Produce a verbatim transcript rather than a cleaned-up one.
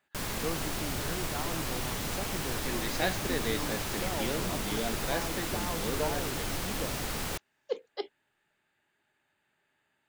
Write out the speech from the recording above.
El desastre de esta expedición dio al traste con toda la vida.